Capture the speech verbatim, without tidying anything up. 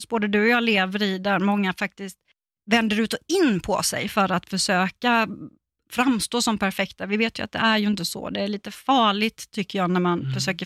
både du och jag lever i, där många faktiskt vänder ut och in på sig för att försöka framstå som perfekta. Vi vet ju att det är ju inte så. Det är lite farligt tycker jag när man mm. försöker